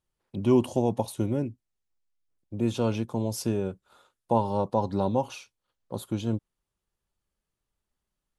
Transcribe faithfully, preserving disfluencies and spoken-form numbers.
deux ou trois fois par semaine. Déjà, j'ai commencé euh, par, par de la marche parce que j'aime